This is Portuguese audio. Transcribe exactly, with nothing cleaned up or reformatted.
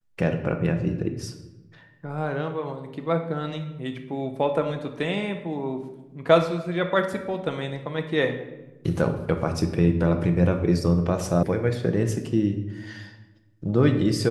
Quero pra minha vida isso. Caramba, mano, que bacana, hein? E tipo, falta muito tempo. No caso, você já participou também, né? Como é que é? Então, eu participei pela primeira vez no ano passado. Foi uma experiência que, no início,